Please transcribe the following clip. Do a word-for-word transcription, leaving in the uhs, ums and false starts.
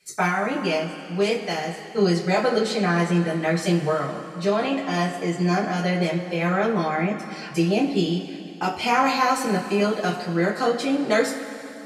inspiring guest with us who is revolutionizing the nursing world. Joining us is none other than Farrah Lawrence, D N P, a powerhouse in the field of career coaching, nurse